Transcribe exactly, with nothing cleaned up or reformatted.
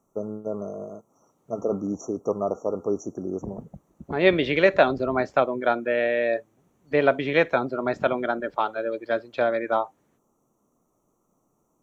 prendermi un'altra bici, tornare a fare un po' di ciclismo. Ma io in bicicletta non sono mai stato un grande... Della bicicletta non sono mai stato un grande fan, devo dire la sincera verità.